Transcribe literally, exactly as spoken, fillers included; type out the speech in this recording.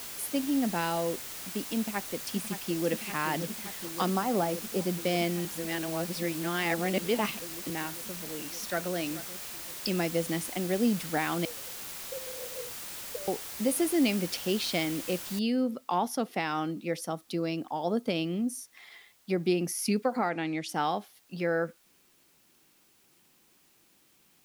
Thinking about the impact that T C P would have had on my life, it had been, Savannah was, you know, I renovated massively struggling in my business and really drowning. This is an invitation. If you've also found yourself doing all the things, you're being super hard on yourself, you're